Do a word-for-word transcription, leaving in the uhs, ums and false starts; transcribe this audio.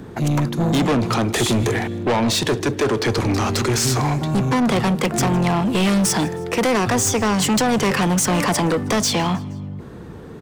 이번 간택인데 왕실의 뜻대로 되도록 놔두겠어. 이번 대간택 장녀 예현선, 그댁 아가씨가 중전이 될 가능성이 가장 높다지요.